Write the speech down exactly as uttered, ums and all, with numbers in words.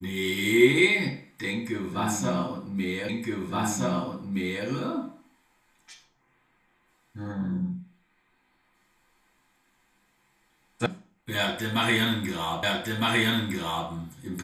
Nee, denke Wasser und Meer, denke Wasser und Meere. Hm. Ja, der Marianengraben, ja, der Marianengraben im